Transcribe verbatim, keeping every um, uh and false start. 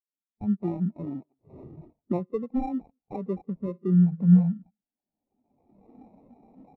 and then eight. Most of the time, I just prefer being at the nine.